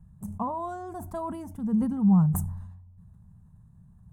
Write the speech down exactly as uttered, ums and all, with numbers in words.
all the stories to the little ones.